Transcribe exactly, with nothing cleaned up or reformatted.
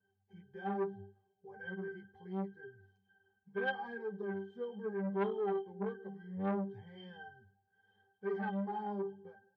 He does whatever he pleases. Their idols are silver and gold, the work of men's hands. They have mouths, but